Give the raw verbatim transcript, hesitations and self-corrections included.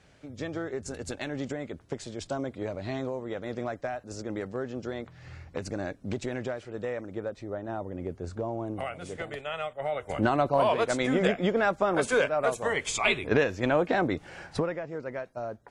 Ginger, it's, a, it's an energy drink. It fixes your stomach. You have a hangover, you have anything like that. This is going to be a virgin drink. It's going to get you energized for today. I'm going to give that to you right now. We're going to get this going. All right, this is going to be a non-alcoholic one. Non-alcoholic oh, drink. Let's I mean, do you, that. you can have fun let's with, do that. without That's alcohol. That's very exciting. It is. You know, it can be. So what I got here is I got uh,